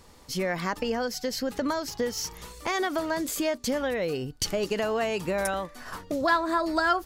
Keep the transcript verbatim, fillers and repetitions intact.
Your happy hostess with the mostest, Anna Valencia Tillery. Take it away, girl. Well, hello,